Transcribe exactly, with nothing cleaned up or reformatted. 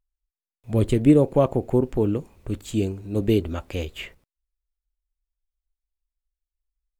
Boche biro kwako kor polo to chieng' nobed makech.